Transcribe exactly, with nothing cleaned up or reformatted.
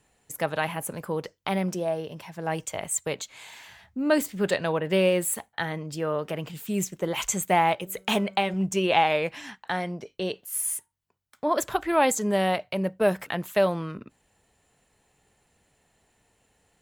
discovered I had something called N M D A encephalitis, which most people don't know what it is, and you're getting confused with the letters there. It's N M D A, and it's what well, was popularized in the in the book and film